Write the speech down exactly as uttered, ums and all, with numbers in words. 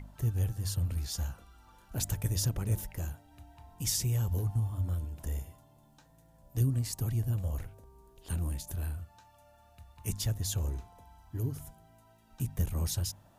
de verde sonrisa hasta que desaparezca y sea abono amante de una historia de amor, la nuestra, hecha de sol, luz y de rosas.